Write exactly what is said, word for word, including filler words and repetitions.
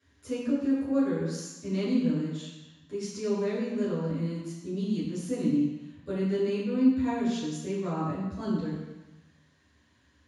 take up their quarters in any village, they steal very little in its immediate vicinity, but in the neighboring parishes they rob and plunder.